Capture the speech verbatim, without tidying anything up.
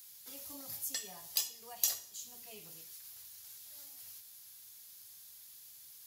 لكم الاختيار، كل واحد شنو كيبغي.